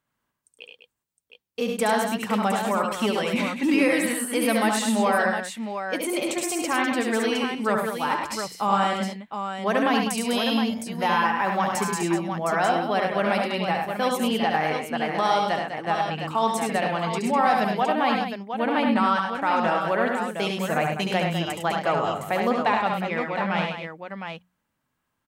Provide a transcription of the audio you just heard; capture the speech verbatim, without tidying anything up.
it does, does become, become much more appealing. More appealing. New Year's is, is a much more, much more, it's an interesting time to really time reflect, reflect on, on what am I doing, am I doing that I want to do more of, what, what am I doing that fulfills me, that I that I love, that, that I'm being called to, that I want to do more of, and what am I what am I not proud of, what are the things that I think I need to let go of. If I look back on the year, what am I